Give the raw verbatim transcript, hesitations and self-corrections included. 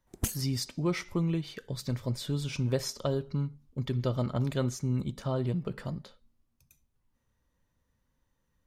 Sie ist ursprünglich aus den französischen Westalpen und dem daran angrenzenden Italien bekannt.